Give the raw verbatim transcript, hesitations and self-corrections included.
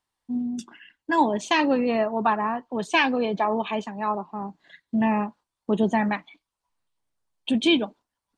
嗯，那我下个月我把它，我下个月假如还想要的话，那我就再买，就这种。